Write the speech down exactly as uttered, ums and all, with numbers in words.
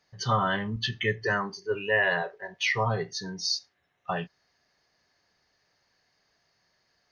time to get down to the lab and try it since I